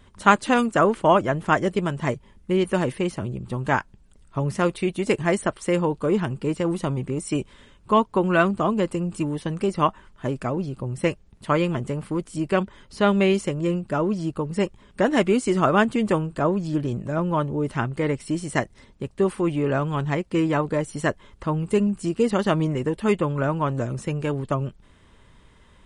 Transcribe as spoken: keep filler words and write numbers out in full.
擦槍走火引發一啲問題，呢啲都係非常嚴重噶。洪秀柱主席喺十四號舉行記者會上面表示，國共兩黨嘅政治互信基礎係九二共識。蔡英文政府至今尚未承認九二共識，僅係表示台灣尊重九二年兩岸會談嘅歷史事實，亦都呼籲兩岸喺既有嘅事實同政治基礎上面嚟到推動兩岸良性嘅互動。